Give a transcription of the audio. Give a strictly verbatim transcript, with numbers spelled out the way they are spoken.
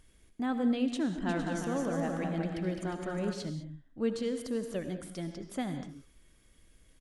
Now the nature and power of the soul are apprehended through its operation, which is to a certain extent its end.